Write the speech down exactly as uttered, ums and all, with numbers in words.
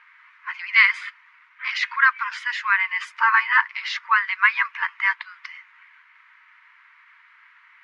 Adibidez, eskura prozesuaren eztabaida eskualde mailan planteatu dute.